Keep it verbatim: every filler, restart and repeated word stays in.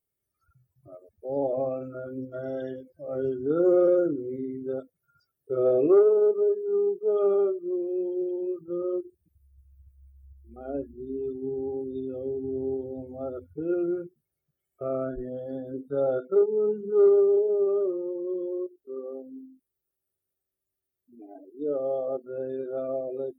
Onanai Ayamida Kalavayugaluda Majivu Yavu Masir Ayeta Tujutam Yadera